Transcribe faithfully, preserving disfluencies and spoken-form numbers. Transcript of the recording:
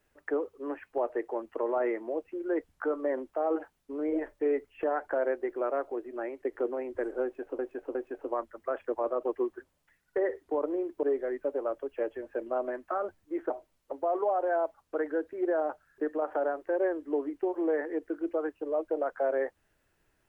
că nu-și poate controla emoțiile, că mental nu este cea care declara cu o zi înainte că nu interesează ce să vede, ce să vede, ce se va întâmpla și că va da totul. E, pornind cu egalitate la tot ceea ce însemna mental, valoarea, pregătirea, deplasarea în teren, loviturile, et cetera, toate celelalte la care